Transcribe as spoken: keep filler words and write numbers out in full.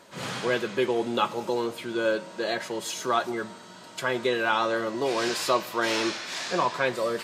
where you have the big old knuckle going through the, the actual strut and you're trying to get it out of there and lowering the subframe and all kinds of other